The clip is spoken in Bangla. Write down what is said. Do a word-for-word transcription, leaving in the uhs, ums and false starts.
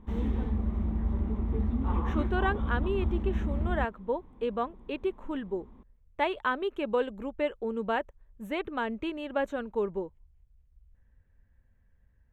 সুতরাং আমি এটিকে শূন্য রাখব এবং এটি খুলব, তাই আমি কেবল গ্রুপের অনুবাদ জেড মানটি নির্বাচন করব।